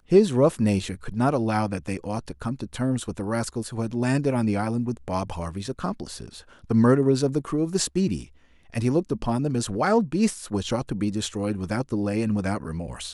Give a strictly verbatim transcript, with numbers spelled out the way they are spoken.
His rough nature could not allow that they ought to come to terms with the rascals who had landed on the island with Bob Harvey's accomplices, the murderers of the crew of the Speedy, and he looked upon them as wild beasts which ought to be destroyed without delay and without remorse.